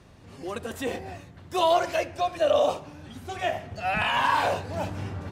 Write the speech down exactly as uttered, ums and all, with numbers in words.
俺たちゴールが一コンビだろ。急げ。ああ。